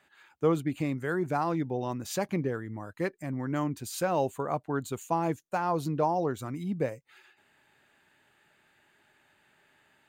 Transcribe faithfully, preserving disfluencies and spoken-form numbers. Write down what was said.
Those became very valuable on the secondary market and were known to sell for upwards of five thousand dollars on eBay.